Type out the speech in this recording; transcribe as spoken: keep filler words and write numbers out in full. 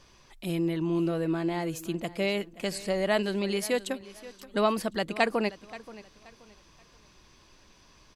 en el mundo de manera distinta. ¿Qué, qué sucederá en dos mil dieciocho? Lo vamos a platicar con el